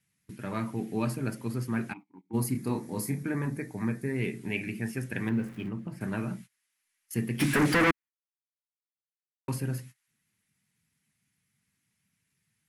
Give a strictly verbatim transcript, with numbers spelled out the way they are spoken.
su trabajo o hace las cosas mal a propósito o simplemente comete negligencias tremendas y no pasa nada, se te quitan todas las cosas.